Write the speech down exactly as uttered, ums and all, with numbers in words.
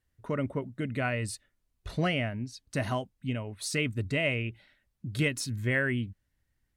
quote unquote good guys' plans to help, you know, save the day gets very